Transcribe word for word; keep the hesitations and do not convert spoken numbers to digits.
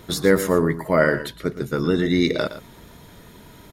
was therefore required to put the validity of